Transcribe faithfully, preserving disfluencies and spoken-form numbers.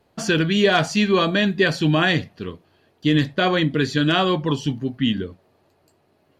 Servía asiduamente a su maestro, quien estaba impresionado por su pupilo.